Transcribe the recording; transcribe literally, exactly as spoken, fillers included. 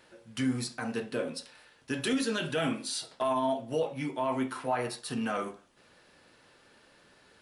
do's and the don'ts. The do's and the don'ts are what you are required to know